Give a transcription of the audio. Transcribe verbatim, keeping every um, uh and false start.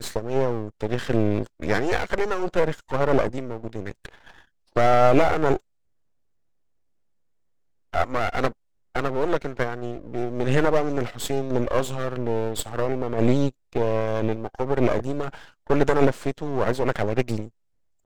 الإسلامية والتاريخ ال... يعني خلينا نقول تاريخ القاهرة القديم موجود هناك. فلا أنا ما أنا أنا بقول لك أنت يعني ب- من هنا بقى، من الحسين للأزهر لصحراء المماليك، آه، للمقابر القديمة، كل ده أنا لفيته وعايز أقول لك على رجلي.